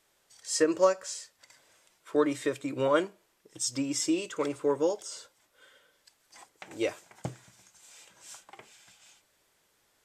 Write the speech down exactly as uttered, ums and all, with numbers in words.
Simplex forty fifty-one. It's D C, twenty-four volts. Yeah.